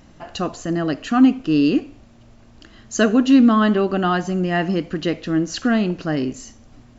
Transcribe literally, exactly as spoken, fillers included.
laptops and electronic gear. So would you mind organising the overhead projector and screen, please?